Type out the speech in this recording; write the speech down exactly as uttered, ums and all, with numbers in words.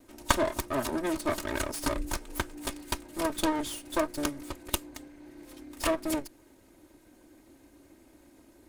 Swap. Alright, we're gonna talk right now. Let's talk. No change. Talk to me. Talk to me.